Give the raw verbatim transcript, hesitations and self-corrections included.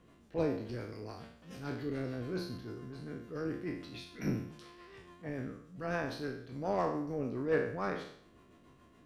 played together a lot. And I'd go down there and listen to them. It was in the early fifties. And Brian said, tomorrow we're going to the Red and White